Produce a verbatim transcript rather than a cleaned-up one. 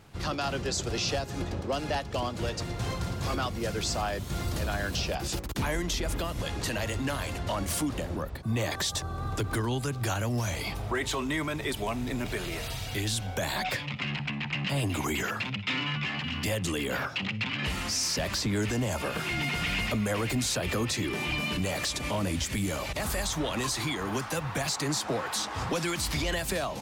Come out of this with a chef who can run that gauntlet, come out the other side an Iron Chef. Iron Chef Gauntlet, tonight at nine on Food Network. Next, the girl that got away. Rachel Newman is one in a billion. Is back. Angrier. Deadlier. Sexier than ever. American Psycho two. Next on H B O. F S one is here with the best in sports. Whether it's the N F L,